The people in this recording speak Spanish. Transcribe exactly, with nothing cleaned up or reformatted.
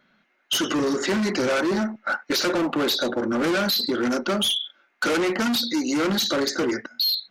Su producción literaria está compuesta por novelas y relatos, crónicas y guiones para historietas.